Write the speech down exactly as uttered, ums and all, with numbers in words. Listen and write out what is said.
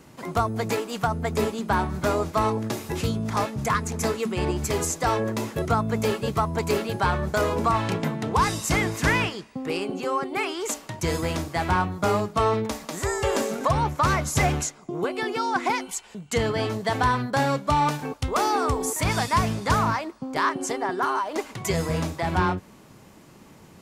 Bop-a-dee-dee-bop-a-dee-dee-bumble bop. Keep on dancing till you're ready to stop. Bop-a-dee-dee-bop-a-dee-dee-bumble bop. One, two, three, bend your knees, doing the bumble bop. Zzz, four, five, six, wiggle your hips, doing the bumble bop. Whoa, seven, eight, nine, dance in a line, doing the bumble.